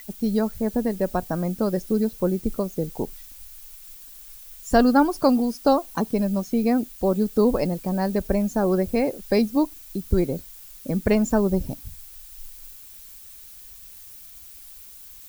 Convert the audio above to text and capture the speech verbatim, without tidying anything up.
Castillo, jefe del Departamento de Estudios Políticos del C U C H. Saludamos con gusto a quienes nos siguen por YouTube en el canal de Prensa U D G, Facebook y Twitter en Prensa U D G.